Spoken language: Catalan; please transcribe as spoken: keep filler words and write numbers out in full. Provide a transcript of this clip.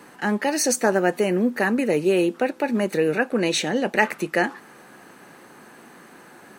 Encara s'està debatent un canvi de llei per permetre i reconèixer en la pràctica